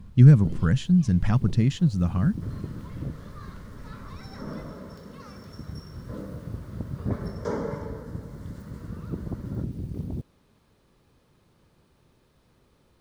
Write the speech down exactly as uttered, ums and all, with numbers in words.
You have oppressions and palpitations of the heart?